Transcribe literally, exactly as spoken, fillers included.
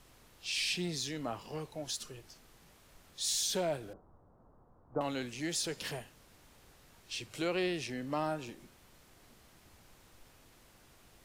Jésus m'a reconstruite, seule, dans le lieu secret. J'ai pleuré, j'ai eu mal, j'ai...